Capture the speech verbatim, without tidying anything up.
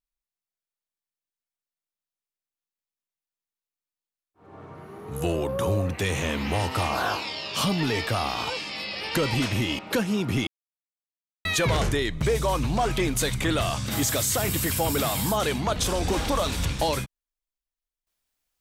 वो ढूंढते हैं मौका हमले का, कभी भी कहीं भी जवाब दे बेगॉन मल्टी इंसेक्ट किलर। इसका साइंटिफिक फॉर्मूला मारे मच्छरों को तुरंत और